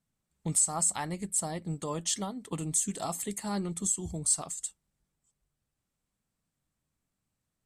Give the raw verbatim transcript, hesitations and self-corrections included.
und saß einige Zeit in Deutschland und in Südafrika in Untersuchungshaft.